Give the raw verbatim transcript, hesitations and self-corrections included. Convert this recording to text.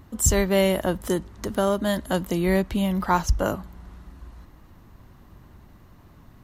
Survey of the development of the European crossbow.